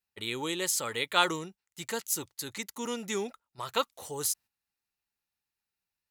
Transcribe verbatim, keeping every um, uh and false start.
गाडयेवयले सडे काडून तिका चकचकीत करून दिवंक म्हाका खोस